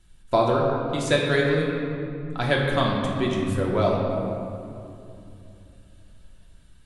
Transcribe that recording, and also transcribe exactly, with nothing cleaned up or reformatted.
"Father," he said gravely, "I have come to bid you farewell."